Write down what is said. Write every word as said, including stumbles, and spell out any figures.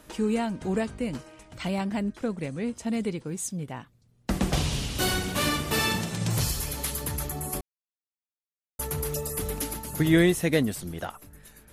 교양, 오락 등 다양한 프로그램을 전해드리고 있습니다. 브이오에이 세계 뉴스입니다.